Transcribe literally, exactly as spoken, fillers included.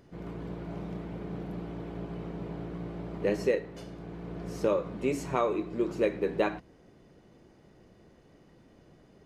That's it. So this is how it looks like the duck.